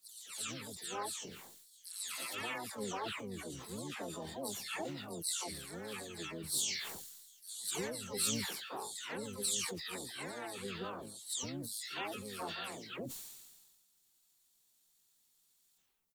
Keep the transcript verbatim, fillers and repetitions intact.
Watching. Watching, watching the group as a whole, I help observe individuals. Where's the weak spot? Where's the weakest link? Where are we going? Who's hiding behind?